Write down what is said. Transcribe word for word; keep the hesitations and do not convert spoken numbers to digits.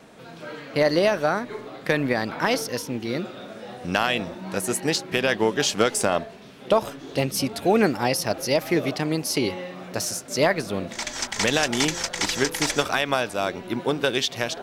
Herr Lehrer, können wir ein Eis essen gehen? Nein, das ist nicht pädagogisch wirksam. Doch, denn Zitroneneis hat sehr viel Vitamin C. Das ist sehr gesund. Melanie, ich will's nicht noch einmal sagen. Im Unterricht herrscht